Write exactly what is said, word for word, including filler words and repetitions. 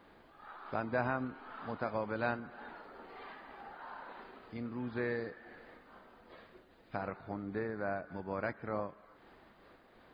بنده هم متقابلا این روز فرخنده و مبارک را